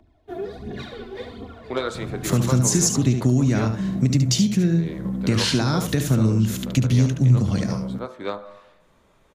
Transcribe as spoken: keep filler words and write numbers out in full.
Von Francisco de Goya mit dem Titel Der Schlaf der Vernunft gebiert Ungeheuer.